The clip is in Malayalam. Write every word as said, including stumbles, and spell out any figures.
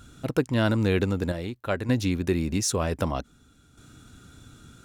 യഥാർത്ഥ ജ്ഞാനം നേടുന്നതിനായി കഠിന ജീവിതരീതി സ്വായത്തമാക്കി.